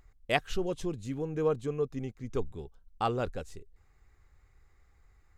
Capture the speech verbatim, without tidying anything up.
একশো বছর জীবন দেওয়ার জন্য তিনি কৃতজ্ঞ, আল্লাহর কাছে